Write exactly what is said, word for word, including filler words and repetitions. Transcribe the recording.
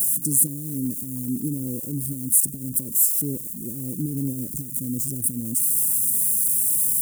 design, um, you know, enhanced benefits through our Maven Wallet platform, which is our financial